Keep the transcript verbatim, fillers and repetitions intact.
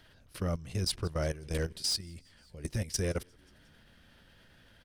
from his provider there to see what he thinks. They had a